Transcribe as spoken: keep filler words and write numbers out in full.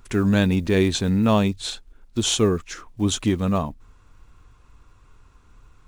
After many days and nights, the search was given up.